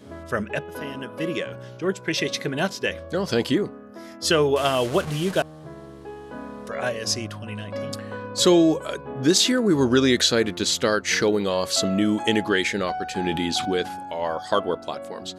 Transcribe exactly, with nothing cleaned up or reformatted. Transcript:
from Epiphan Video. George, appreciate you coming out today. No, thank you. So uh, what do you got for I S E twenty nineteen? So uh, this year we were really excited to start showing off some new integration opportunities with our hardware platforms.